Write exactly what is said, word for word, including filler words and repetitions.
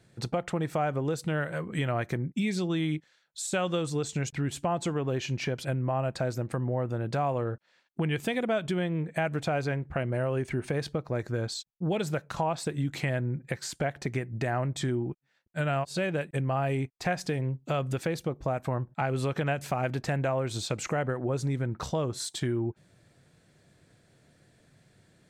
It's a buck twenty-five a listener. You know, I can easily sell those listeners through sponsor relationships and monetize them for more than a dollar. When you're thinking about doing advertising primarily through Facebook like this, what is the cost that you can expect to get down to? And I'll say that in my testing of the Facebook platform, I was looking at five to ten dollars a subscriber. It wasn't even close to